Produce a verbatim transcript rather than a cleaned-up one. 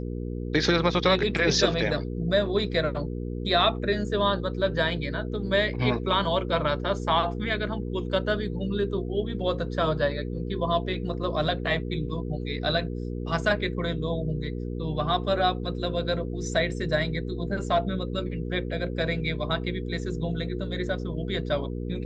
तो इस वजह से मैं सोच रहा हूँ कि ट्रेन से एकदम चलते हैं। एकदम, मैं वही कह रहा हूँ कि आप ट्रेन से वहां मतलब जाएंगे ना, तो मैं एक हाँ प्लान और कर रहा था साथ में, अगर हम कोलकाता भी घूम ले तो वो भी बहुत अच्छा हो जाएगा, क्योंकि वहां पे एक मतलब अलग टाइप के लोग होंगे, अलग भाषा के थोड़े लोग होंगे। तो वहां पर आप मतलब अगर उस साइड से जाएंगे तो उधर साथ में मतलब इंटरेक्ट अगर करेंगे, वहां के भी प्लेसेस घूम लेंगे, तो मेरे हिसाब से वो भी अच्छा होगा। क्योंकि